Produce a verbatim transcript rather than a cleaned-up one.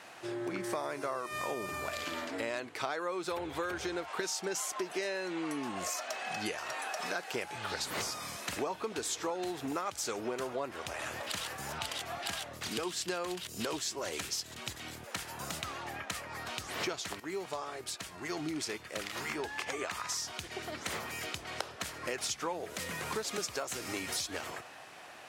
We find our own way, and Cairo's own version of Christmas begins. Yeah, that can't be Christmas. Welcome to Stroll's not-so-winter wonderland. No snow, no sleighs. Just real vibes, real music, and real chaos. At Stroll, Christmas doesn't need snow.